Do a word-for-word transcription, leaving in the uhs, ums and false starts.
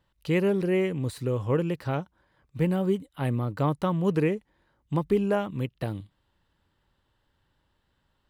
ᱠᱮᱨᱚᱞ ᱨᱮ ᱢᱩᱥᱞᱟᱹ ᱦᱚᱲᱞᱮᱠᱷᱟ ᱵᱮᱱᱟᱣᱤᱡ ᱟᱭᱢᱟ ᱜᱟᱣᱛᱟ ᱢᱩᱫᱽᱨᱮ ᱢᱟᱯᱯᱤᱞᱟᱼ ᱢᱤᱫᱴᱟᱝ ᱾